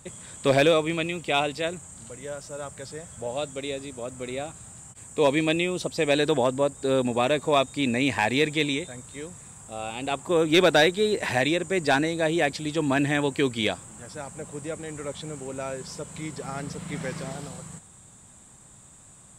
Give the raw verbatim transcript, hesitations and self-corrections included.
तो हेलो अभिमन्यु, क्या हालचाल? बढ़िया सर, आप कैसे हैं? बहुत बढ़िया जी, बहुत बढ़िया। तो अभिमन्यु, सबसे पहले तो बहुत बहुत मुबारक हो आपकी नई हैरियर के लिए। Thank you. एंड uh, आपको ये बताएं कि हैरियर पे जाने का ही एक्चुअली जो मन है वो क्यों किया? जैसे आपने खुद ही अपने इंट्रोडक्शन में बोला, सबकी जान सबकी पहचान। और